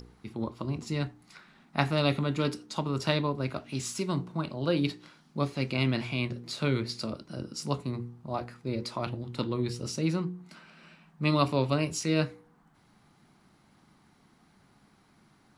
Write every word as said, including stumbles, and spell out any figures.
before Valencia. Atletico Madrid, top of the table, they got a seven-point lead with their game in hand too, so it's looking like their title to lose this season. Meanwhile for Valencia,